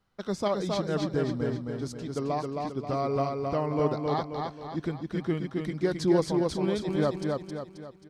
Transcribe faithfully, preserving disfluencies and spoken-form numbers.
Check us out each and every day, man. man. Just keep the lock, keep the dialogue, download the app. You can, you can, you can get to us on TuneIn if you have to.